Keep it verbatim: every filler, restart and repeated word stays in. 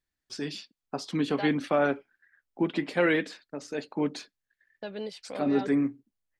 ich. Hast du mich auf Da, jeden Fall gut gecarried. Das ist echt gut, da bin ich das Pro, ganze ja. Ding